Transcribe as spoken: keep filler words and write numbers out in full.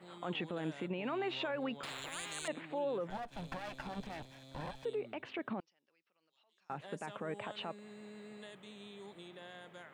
on Triple M Sydney, and on this show we cram it full of lots of great content. We also do extra content that we put on the podcast, the Back Row Catch Up.